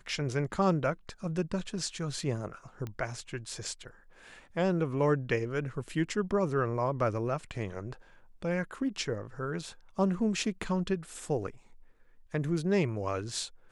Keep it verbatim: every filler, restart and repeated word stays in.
actions and conduct of the Duchess Josiana, her bastard sister, and of Lord David, her future brother-in-law by the left hand, by a creature of hers on whom she counted fully, and whose name was